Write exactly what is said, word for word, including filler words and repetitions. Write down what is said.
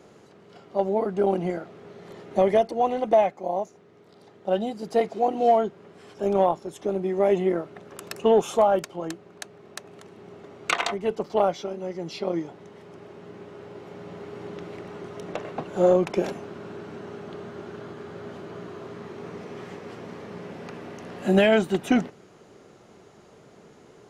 of what we're doing here. Now we got the one in the back off, but I need to take one more thing off. It's going to be right here. It's a little slide plate. Let me get the flashlight and I can show you. Okay. And there's the two.